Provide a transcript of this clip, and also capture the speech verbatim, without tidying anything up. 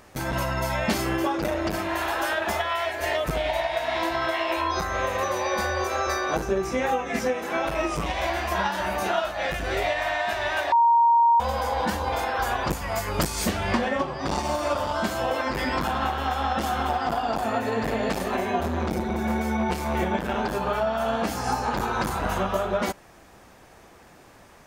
Hasta el cielo dice pero juro por mi madre que me cante más no pagar.